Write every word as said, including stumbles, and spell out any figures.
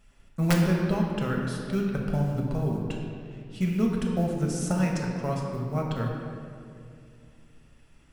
When the doctor stood upon the boat, he looked off the sight across the water.